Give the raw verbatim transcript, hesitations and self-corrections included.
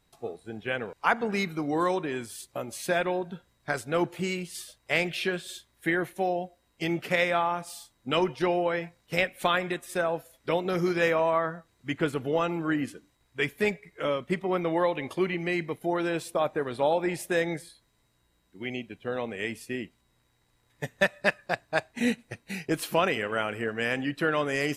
in general. I believe the world is unsettled, has no peace, anxious, fearful, in chaos, no joy, can't find itself, don't know who they are because of one reason. They think uh, people in the world, including me before this, thought there was all these things. Do we need to turn on the A C? It's funny around here, man. You turn on the A